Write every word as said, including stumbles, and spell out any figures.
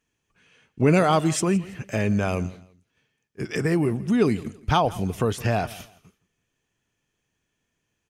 winner, obviously, and um, they were really powerful in the first half.